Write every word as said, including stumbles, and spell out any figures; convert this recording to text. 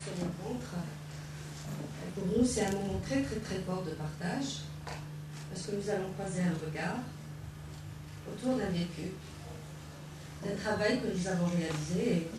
sur mon ventre. Pour nous, c'est un moment très très très fort de partage, parce que nous allons croiser un regard autour d'un vécu, d'un travail que nous avons réalisé. Et